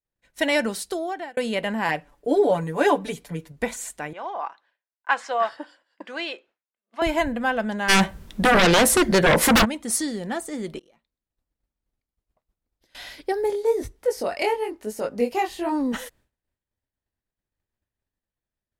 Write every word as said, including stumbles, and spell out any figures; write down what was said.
För när jag då står där och är den här, åh, nu har jag blivit mitt bästa jag. Alltså, då är, vad händer med alla mina dåliga sidor då? Får de inte synas i det? Ja, men lite så. Är det inte så? Det kanske de...